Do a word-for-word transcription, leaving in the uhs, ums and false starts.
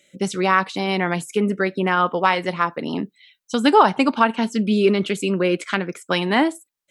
this reaction, or my skin's breaking out, but why is it happening? So I was like, oh, I think a podcast would be an interesting way to kind of explain this.